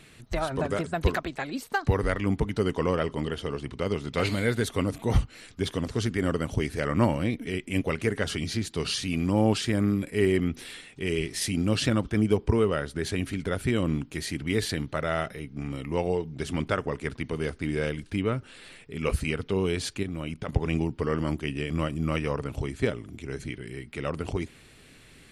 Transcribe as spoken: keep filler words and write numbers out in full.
por dar, anticapitalista. Por, por darle un poquito de color al Congreso de los Diputados. De todas maneras, desconozco desconozco si tiene orden judicial o no. ¿eh? Eh, en cualquier caso, insisto, si no se han eh, eh, si no se han obtenido pruebas de esa infiltración que sirviesen para eh, luego desmontar cualquier tipo de actividad delictiva, eh, lo cierto es que no hay tampoco ningún problema aunque no, hay, no haya orden judicial. Quiero decir, eh, que la orden judicial